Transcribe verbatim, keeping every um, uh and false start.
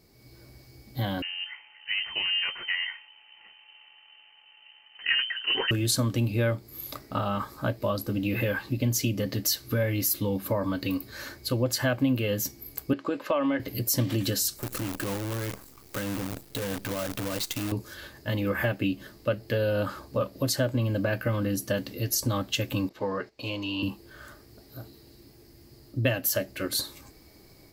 and show you something here. uh, I paused the video here. You can see that it's very slow formatting. So what's happening is with quick format, it simply just quickly go over it, bring the device to you, and you're happy. But uh, what, what's happening in the background is that it's not checking for any bad sectors.